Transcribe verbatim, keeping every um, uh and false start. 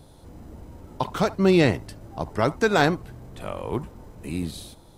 I cut me hand. I broke the lamp. Toad, these